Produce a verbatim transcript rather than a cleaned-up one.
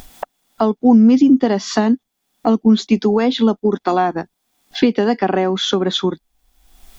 El punt més interessant el constitueix la portalada, feta de carreus sobresortint.